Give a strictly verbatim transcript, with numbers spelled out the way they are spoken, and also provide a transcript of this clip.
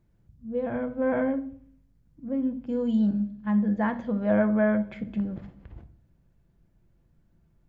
wherever when going, and that wherever to do.